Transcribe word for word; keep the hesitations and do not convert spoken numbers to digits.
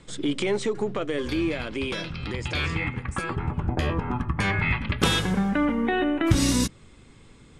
¿Y quién se ocupa del día a día? De estar siempre...